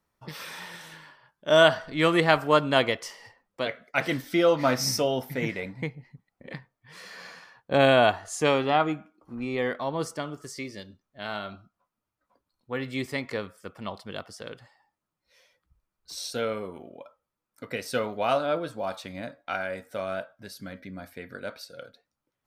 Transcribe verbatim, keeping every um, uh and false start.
uh, you only have one nugget, but I, I can feel my soul fading. uh, so now we we are almost done with the season. Um, what did you think of the penultimate episode? So, okay, so while I was watching it, I thought this might be my favorite episode.